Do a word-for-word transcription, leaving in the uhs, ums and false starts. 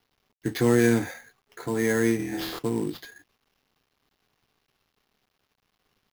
Victoria Colliery closed.